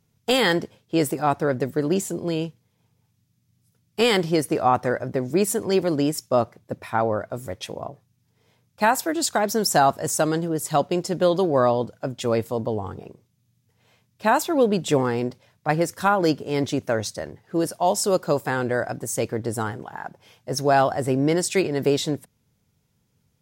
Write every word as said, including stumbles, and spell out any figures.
And he is the author of the recently and he is the author of the recently released book, The Power of Ritual. Casper describes himself as someone who is helping to build a world of joyful belonging. Casper will be joined by his colleague Angie Thurston, who is also a co-founder of the Sacred Design Lab, as well as a ministry innovation